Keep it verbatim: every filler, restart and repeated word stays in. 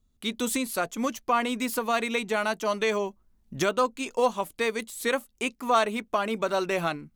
ਕੀ ਤੁਸੀਂ ਸੱਚਮੁੱਚ ਪਾਣੀ ਦੀ ਸਵਾਰੀ ਲਈ ਜਾਣਾ ਚਾਹੁੰਦੇ ਹੋ ਜਦੋਂ ਕਿ ਉਹ ਹਫ਼ਤੇ ਵਿੱਚ ਸਿਰਫ਼ ਇੱਕ ਵਾਰ ਹੀ ਪਾਣੀ ਬਦਲਦੇ ਹਨ?